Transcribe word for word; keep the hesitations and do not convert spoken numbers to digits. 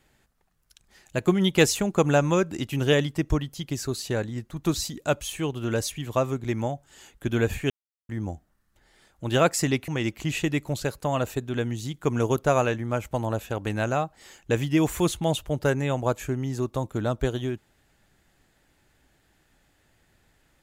La communication, comme la mode, est une réalité politique et sociale. Il est tout aussi absurde de la suivre aveuglément que de la fuir résolument. On dira que c'est les, mais les clichés déconcertants à la fête de la musique, comme le retard à l'allumage pendant l'affaire Benalla, la vidéo faussement spontanée en bras de chemise autant que l'impérieux